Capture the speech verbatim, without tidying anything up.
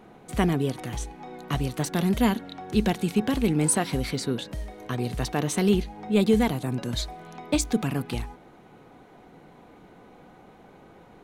Están abiertas, abiertas para entrar y participar del mensaje de Jesús, abiertas para salir y ayudar a tantos. Es tu parroquia.